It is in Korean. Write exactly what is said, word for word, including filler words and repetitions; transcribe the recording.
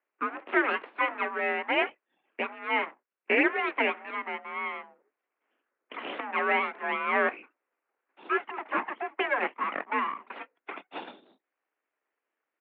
앙틀 액션 영화네? 아니면 일본에서 연출되는 액션 영화인 거예요.